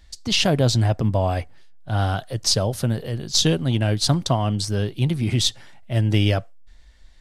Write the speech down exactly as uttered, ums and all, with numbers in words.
this show doesn't happen by uh, itself, and it, it certainly, you know, sometimes the interviews and the uh,